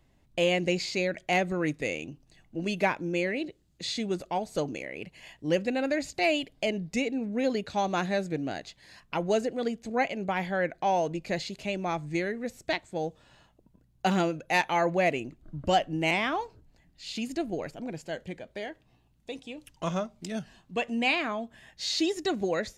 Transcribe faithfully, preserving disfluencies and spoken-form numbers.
and they shared everything. When we got married, she was also married, lived in another state, and didn't really call my husband much. I wasn't really threatened by her at all because she came off very respectful um, at our wedding. But now she's divorced. I'm going to start pick up there. Thank you. Uh-huh. Yeah. But now she's divorced.